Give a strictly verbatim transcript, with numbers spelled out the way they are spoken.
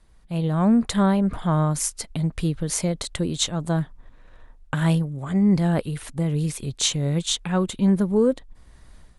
A long time passed, and people said to each other, "I wonder if there is a church out in the wood?"